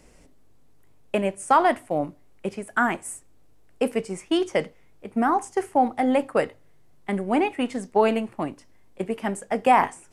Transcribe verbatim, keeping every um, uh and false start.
In its solid form, it is ice. If it is heated, it melts to form a liquid, and when it reaches boiling point, it becomes a gas